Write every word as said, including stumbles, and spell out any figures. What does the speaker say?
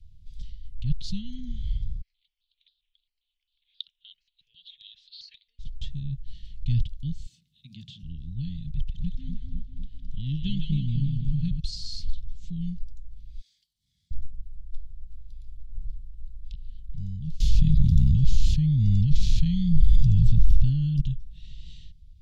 Get some. And of course we use the signal to get off, get away a bit quicker. You don't need perhaps four. Nothing, nothing, nothing. That's a bad